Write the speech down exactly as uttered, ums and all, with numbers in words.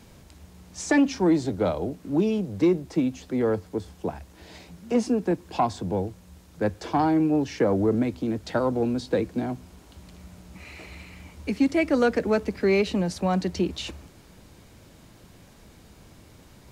Centuries ago, we did teach the Earth was flat. Isn't it possible that time will show we're making a terrible mistake now? If you take a look at what the creationists want to teach,